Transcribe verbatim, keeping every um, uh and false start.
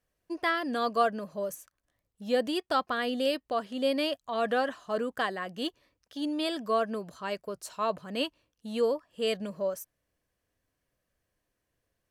चिन्ता नगर्नुहोस्, यदि तपाईँले पहिले नै अर्डरहरूका लागि किनमेल गर्नुभएको छ भने यो हेर्नुहोस्।